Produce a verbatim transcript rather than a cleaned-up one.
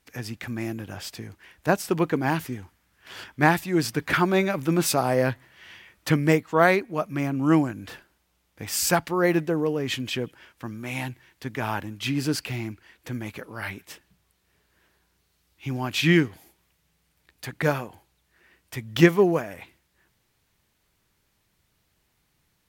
as he commanded us to. That's the book of Matthew. Matthew is the coming of the Messiah to make right what man ruined. They separated their relationship from man to God, and Jesus came to make it right. He wants you to go, to give away